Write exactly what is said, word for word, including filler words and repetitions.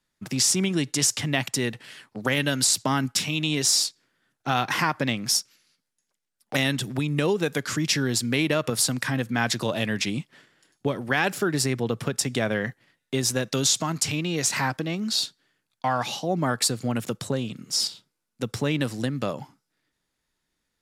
these seemingly disconnected, random, spontaneous uh, happenings. And we know that the creature is made up of some kind of magical energy. What Radford is able to put together is that those spontaneous happenings are hallmarks of one of the planes, the plane of limbo.